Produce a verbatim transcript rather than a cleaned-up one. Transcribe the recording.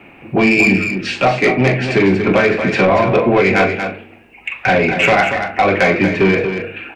we stuck it next to the bass guitar that already had a track allocated to it,